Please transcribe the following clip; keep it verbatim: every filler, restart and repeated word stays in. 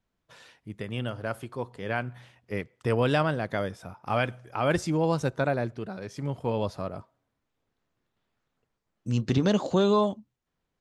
y tenía unos gráficos que eran, eh, te volaban la cabeza. A ver, a ver si vos vas a estar a la altura. Decime un juego vos ahora. Mi primer juego